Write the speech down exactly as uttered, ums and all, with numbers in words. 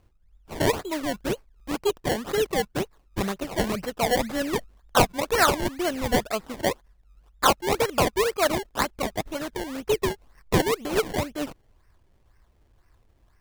এই মুহূর্তে ticket cancel করতে আমাকে সাহায্য করার জন্য আপনাকে অনেক ধন্যবাদ অফিসার। আপনাদের বাতিল করে আর টাকা ফেরতের নীতিতে আমি বেশ সন্তুষ্ট।